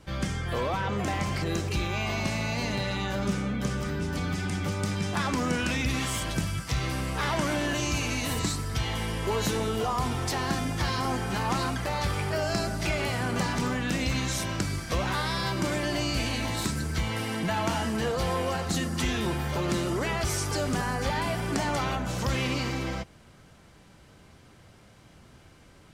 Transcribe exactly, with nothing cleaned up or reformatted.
Oh, I'm back again. I'm released, I'm released. Was a long time out, now I'm back again. I'm released, oh I'm released. Now I know what to do for the rest of my life. Now I'm free.